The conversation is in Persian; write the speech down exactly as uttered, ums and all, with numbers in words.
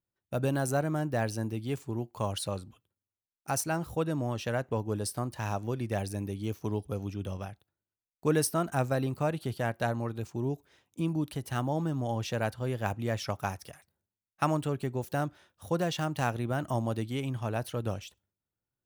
و به نظر من در زندگی فروغ کارساز بود. اصلاً خود معاشرت با گلستان تحولی در زندگی فروغ به وجود آورد. گلستان اولین کاری که کرد در مورد فروغ این بود که تمام معاشرت‌های قبلیش را قطع کرد. همانطور که گفتم خودش هم تقریباً آمادگی این حالت را داشت.